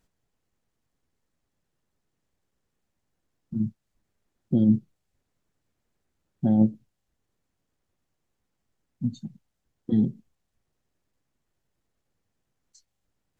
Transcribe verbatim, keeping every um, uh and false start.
हम्म। हम्म। हम्म। अच्छा। हम्म।